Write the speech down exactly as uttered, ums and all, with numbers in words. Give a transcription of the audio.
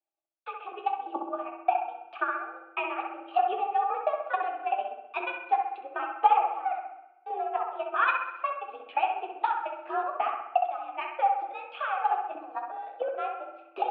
I can be anywhere at any time, and I can kill you in over seven hundred ways, and that's just with my bare hands. Not only am I technically trained in not in combat, but I have access to the entire arsenal of the United States.